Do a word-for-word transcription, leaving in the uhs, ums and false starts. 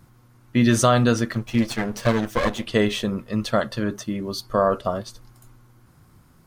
Be designed as a computer intended for education, interactivity was prioritized.